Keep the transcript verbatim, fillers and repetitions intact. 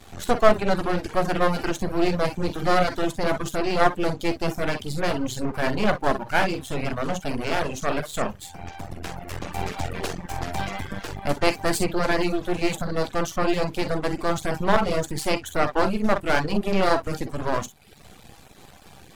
Στο κόκκινο το πολιτικό θερμόμετρο στη Βουλή με αιχμή του δώρατος στην αποστολή όπλων και τεθωρακισμένων στην Ουκρανία που αποκάλυψε ο Γερμανός καγκελάριος Όλαφ Σόλτς. Επέκταση του ωραρίου λειτουργίας των δημοτικών σχολείων και των παιδικών σταθμών έως τις έξι το απόγευμα προανήγγειλε ο Πρωθυπουργός.